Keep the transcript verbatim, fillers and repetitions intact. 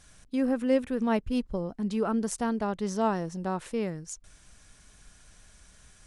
You have lived with my people, and you understand our desires and our fears.